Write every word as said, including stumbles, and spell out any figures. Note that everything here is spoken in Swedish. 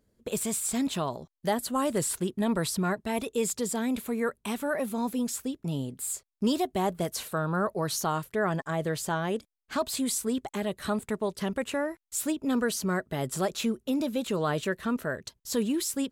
It's essential. That's why the Sleep Number Smart Bed is designed for your ever-evolving sleep needs. Need a bed that's firmer or softer on either side? Helps you sleep at a comfortable temperature? Sleep Number Smart Beds let you individualize your comfort, so you sleep